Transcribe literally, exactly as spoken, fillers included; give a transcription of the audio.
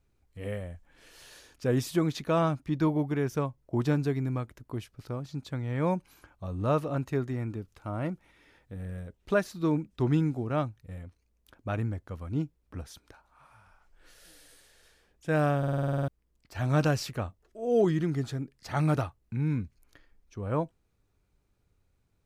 예. 자, 이수정 씨가 비도 오고 그래서 고전적인 음악 듣고 싶어서 신청해요. uh, Love Until the End of Time. 예, 플래시도 도밍고랑 예, 마린 맥가번이 불렀습니다. 자, 장하다 씨가 오, 이름 괜찮, 장하다. 음, 좋아요.